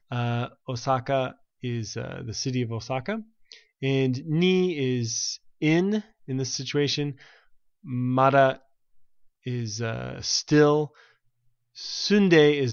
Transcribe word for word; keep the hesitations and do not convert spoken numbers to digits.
Uh, Osaka is uh, the city of Osaka. And ni is in, in this situation. Mada is uh, still. Sunde is